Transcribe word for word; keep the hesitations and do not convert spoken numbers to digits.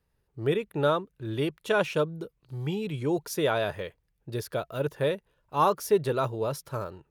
मिरिक नाम लेप्चा शब्द मीर योक से आया है जिसका अर्थ है आग से जला हुआ स्थान।